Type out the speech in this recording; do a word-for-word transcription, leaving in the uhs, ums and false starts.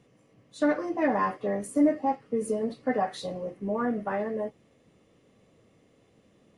Shortly thereafter, Sinopec resumed production with more environmental